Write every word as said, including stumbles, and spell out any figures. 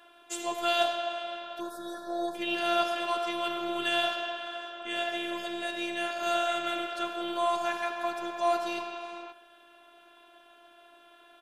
اصطفى تفلحوا في الآخرة والأولى. يا أيها الذين آمنوا اتقوا الله حق تقاته